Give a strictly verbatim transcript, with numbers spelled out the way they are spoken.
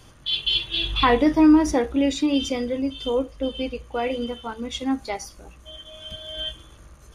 Hydrothermal circulation is generally thought to be required in the formation of jasper.